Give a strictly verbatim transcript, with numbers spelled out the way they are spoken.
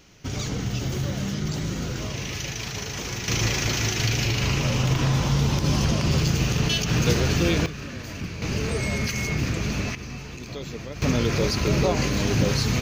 Тоже, да, на Литовской? Да. На Литовской.